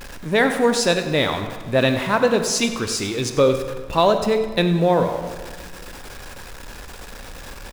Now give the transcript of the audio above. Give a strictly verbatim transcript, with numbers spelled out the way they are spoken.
Therefore set it down that an habit of secrecy is both politic and moral.